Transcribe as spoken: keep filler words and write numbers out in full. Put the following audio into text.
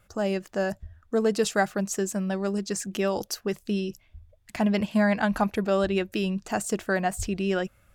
play of the religious references and the religious guilt with the kind of inherent uncomfortability of being tested for an S T D. Like,